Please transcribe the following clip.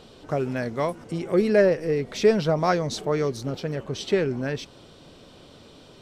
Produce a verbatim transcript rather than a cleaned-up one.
lokalnego i o ile księża mają swoje odznaczenia kościelne,